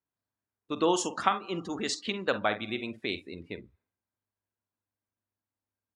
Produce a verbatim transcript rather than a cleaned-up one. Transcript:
to those who come into his kingdom by believing faith in him.